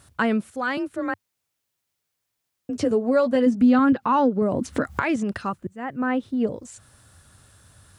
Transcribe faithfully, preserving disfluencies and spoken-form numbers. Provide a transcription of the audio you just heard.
I am flying for my to the world that is beyond all worlds, for Eisenkopf is at my heels.